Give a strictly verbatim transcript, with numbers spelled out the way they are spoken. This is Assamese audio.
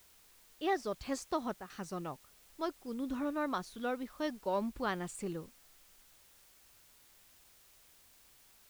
এয়া যথেষ্ট হতাশাজনক। মই কোনো ধৰণৰ মাচুলৰ বিষয়ে গম পোৱা নাছিলোঁ।